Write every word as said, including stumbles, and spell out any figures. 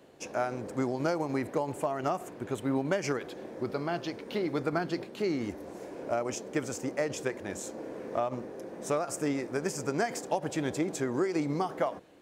And we will know when we've gone far enough because we will measure it with the magic key, with the magic key, uh, which gives us the edge thickness. Um, so that's the, this is the next opportunity to really muck up